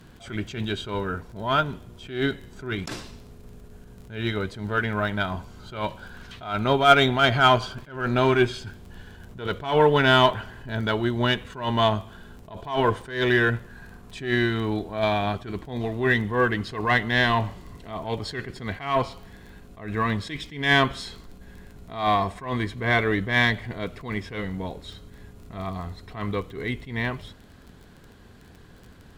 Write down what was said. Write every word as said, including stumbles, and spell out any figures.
Actually changes over. One, two, three. There you go. It's inverting right now. So uh, nobody in my house ever noticed that the power went out and that we went from a, a power failure to uh, to the point where we're inverting. So right now, uh, all the circuits in the house are drawing sixteen amps uh, from this battery bank at twenty-seven volts. Uh, it's climbed up to eighteen amps.